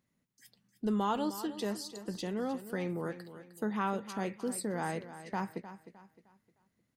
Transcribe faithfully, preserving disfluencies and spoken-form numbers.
The models suggest a general framework for how triglyceride trafficking.